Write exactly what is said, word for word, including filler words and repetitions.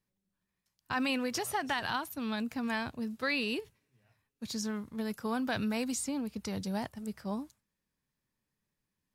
I mean, we just had that awesome one come out with Breathe, yeah. which is a really cool one, but maybe soon we could do a duet. That'd be cool.